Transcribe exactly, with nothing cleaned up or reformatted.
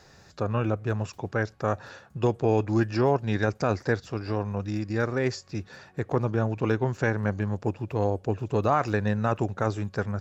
Noi l'abbiamo scoperta dopo due giorni, in realtà al terzo giorno di, di arresti, e quando abbiamo avuto le conferme abbiamo potuto, potuto darle. Ne è nato un caso internazionale